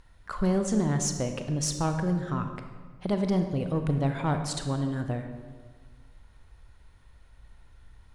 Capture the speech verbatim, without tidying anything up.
Quails and Aspic and the Sparkling Hawk had evidently opened their hearts to one another.